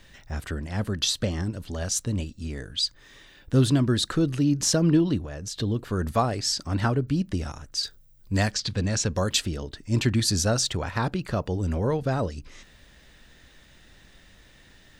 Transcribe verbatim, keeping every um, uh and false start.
after an average span of less than eight years. Those numbers could lead some newlyweds to look for advice on how to beat the odds. Next, Vanessa Barchfield introduces us to a happy couple in Oro Valley